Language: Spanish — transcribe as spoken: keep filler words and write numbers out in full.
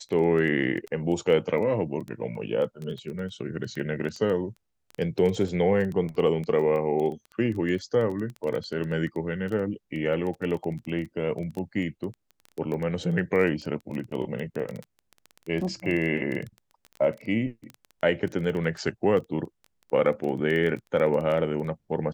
estoy en busca de trabajo porque como ya te mencioné, soy recién egresado, entonces no he encontrado un trabajo fijo y estable para ser médico general y algo que lo complica un poquito, por lo menos en mi país, República Dominicana, es que aquí hay que tener un exequatur para poder trabajar de una forma